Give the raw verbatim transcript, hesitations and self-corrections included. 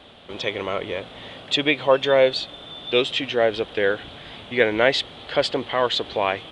I haven't taken them out yet. Two big hard drives, those two drives up there. You got a nice custom power supply.